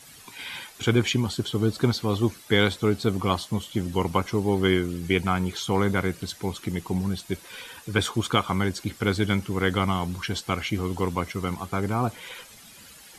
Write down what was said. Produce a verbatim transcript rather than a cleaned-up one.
Především asi v Sovětském svazu, v perestrojce, v glasnosti, v Gorbačovovi, v jednáních solidarity s polskými komunisty, ve schůzkách amerických prezidentů Reagana a Bushe staršího s Gorbačovem a tak dále.